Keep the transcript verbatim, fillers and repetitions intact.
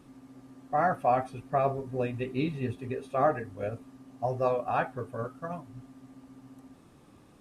Firefox is probably the easiest to get started with, although I prefer Chrome.